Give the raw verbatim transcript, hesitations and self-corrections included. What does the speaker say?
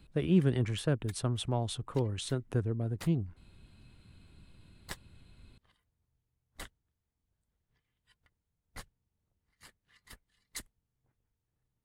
They even intercepted some small succours sent thither by the king.